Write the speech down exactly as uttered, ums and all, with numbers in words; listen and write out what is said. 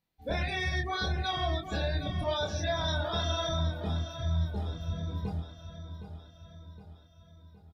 Vengo anoche en tu hacia